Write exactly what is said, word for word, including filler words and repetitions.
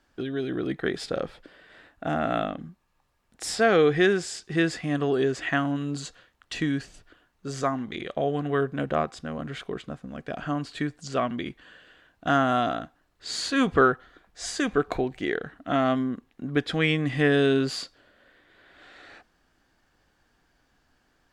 really, really, really great stuff. Um, so his his handle is Houndstooth Zombie, all one word, no dots, no underscores, nothing like that. Houndstooth Zombie. Uh, super, super cool gear. Um, between his